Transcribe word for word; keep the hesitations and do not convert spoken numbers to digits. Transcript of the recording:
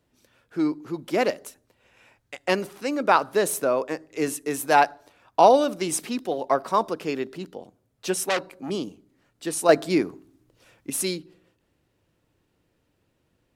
who, who get it. And the thing about this, though, is, is that all of these people are complicated people, just like me, just like you. You see,